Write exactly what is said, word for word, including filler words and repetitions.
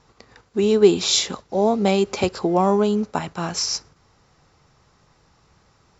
We wish all may take Warren by bus.